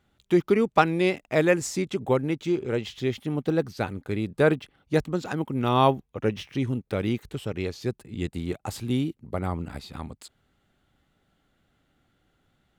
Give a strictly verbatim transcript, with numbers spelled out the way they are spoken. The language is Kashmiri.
تُہۍ کٔرِو پنٛنہِ ایٚل ایٚل سی چہِ گۄڈنِچہِ رجسٹریشنہِ مُتعلِق زانٛکٲری درٕج، یَتھ منٛز امیُک ناو، رجسٹری ہُنٛد تٲریخ تہٕ سۄ رِیاست ییٚتہِ یہِ اصلی بناونہٕ آسہِ آمٕژ۔